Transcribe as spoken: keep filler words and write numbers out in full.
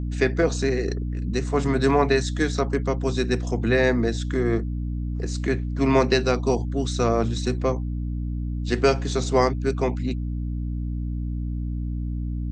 fait peur, c'est des fois je me demande est-ce que ça peut pas poser des problèmes? Est-ce que est-ce que tout le monde est d'accord pour ça? Je sais pas. J'ai peur que ce soit un peu compliqué.